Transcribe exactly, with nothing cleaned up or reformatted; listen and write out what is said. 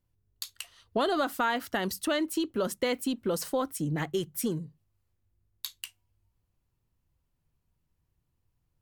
one over five times twenty plus thirty plus forty na eighteen.